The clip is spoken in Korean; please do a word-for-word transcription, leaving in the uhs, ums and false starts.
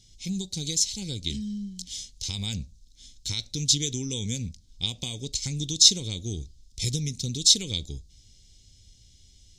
행복하게 살아가길. 음. 다만 가끔 집에 놀러오면 아빠하고 당구도 치러 가고 배드민턴도 치러 가고